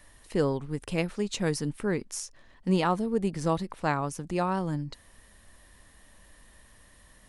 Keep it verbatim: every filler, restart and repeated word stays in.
filled with carefully chosen fruits, and the other with the exotic flowers of the island.